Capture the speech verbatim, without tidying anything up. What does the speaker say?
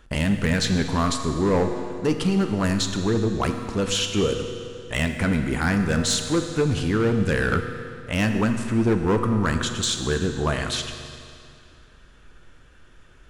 And passing across the world, they came at last to where the white cliffs stood, and coming behind them split them here and there, and went through their broken ranks to Slid at last.